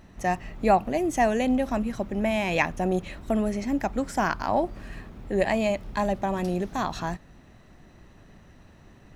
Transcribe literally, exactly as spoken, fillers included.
จะหยอกเล่นแซวเล่นด้วยความที่เขาเป็นแม่อยากจะมี conversation กับลูกสาวหรืออะไรประมาณนี้หรือเปล่าคะ